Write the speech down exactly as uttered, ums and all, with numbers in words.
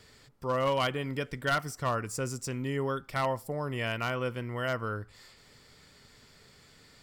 Bro, I didn't get the graphics card. It says it's in Newark, California, and I live in wherever.